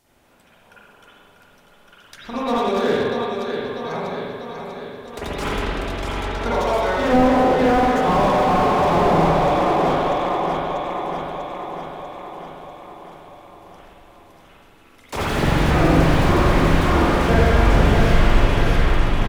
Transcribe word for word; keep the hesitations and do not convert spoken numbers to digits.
한번 남은 거지? 한번 거지?